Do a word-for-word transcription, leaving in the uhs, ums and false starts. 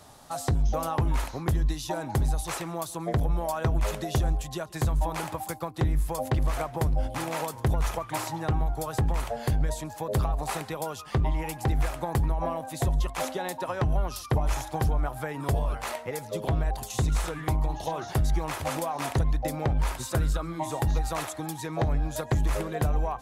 Dans la rue, au milieu des jeunes, mes associés et moi sommes ivres morts à l'heure où tu déjeunes. Tu dis à tes enfants de ne pas fréquenter les fauves qui vagabondent. Nous on road prod, je crois que les signalements correspondent. Mais est-ce une faute grave, on s'interroge. Les lyrics dévergondent, normal on fait sortir tout ce qui à l'intérieur ronge. Je crois juste qu'on joue à merveille nos rôles. Élève du grand maître, tu sais que seul lui contrôle. Ceux qui ont le pouvoir nous traitent de démons. Et ça les amuse, on représente ce que nous aimons. Ils nous accusent de violer la loi.